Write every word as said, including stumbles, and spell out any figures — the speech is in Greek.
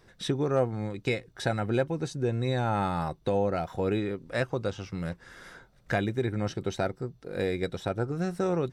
Σίγουρα, και ξαναβλέποντας την ταινία τώρα, χωρί, έχοντας ας πούμε καλύτερη γνώση για το Star Trek, ε, για το Star Trek, δεν θεωρώ ότι